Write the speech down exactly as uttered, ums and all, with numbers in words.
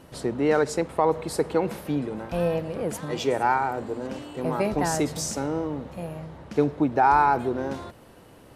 O C D, elas sempre falam que isso aqui é um filho, né? É mesmo. É gerado, né? Tem uma é concepção, é. tem um cuidado, né?